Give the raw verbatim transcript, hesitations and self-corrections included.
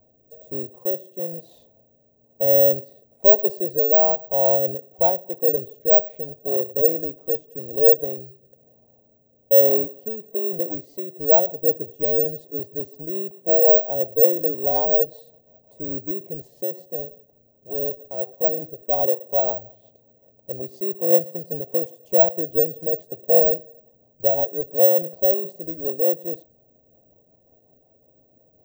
to Christians and focuses a lot on practical instruction for daily Christian living. A key theme that we see throughout the book of James is this need for our daily lives to be consistent with our claim to follow Christ. And we see, for instance, in the first chapter, James makes the point that if one claims to be religious